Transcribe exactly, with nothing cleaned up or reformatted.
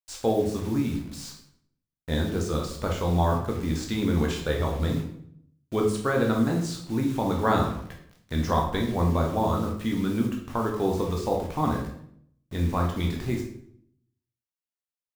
folds of leaves, and, as a special mark of the esteem in which they held me, would spread an immense leaf on the ground, and dropping one by one a few minute particles of the salt upon it, invite me to taste it.